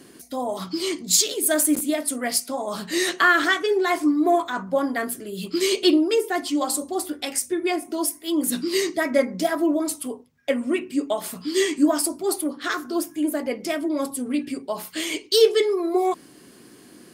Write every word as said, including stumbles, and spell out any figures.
restore. Jesus is here to restore. Uh, having life more abundantly. It means that you are supposed to experience those things that the devil wants to rip you off. You are supposed to have those things that the devil wants to rip you off. Even more